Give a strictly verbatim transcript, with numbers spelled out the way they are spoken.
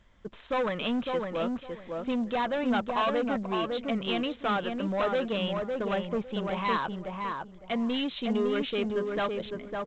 with sullen, anxious looks, seemed gathering up all they could reach, and Annie saw that the more they gained, the less they seemed to have, and these she knew were shapes of selfishness.